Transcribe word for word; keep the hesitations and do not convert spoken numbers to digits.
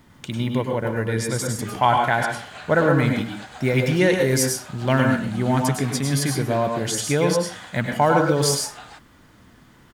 an ebook, whatever it is, listening to podcasts, whatever it may be. The idea is learning. You want to continuously develop your skills, and part of those